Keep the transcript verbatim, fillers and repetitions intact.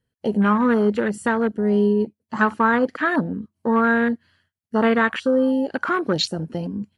acknowledge or celebrate how far I'd come or that I'd actually accomplished something.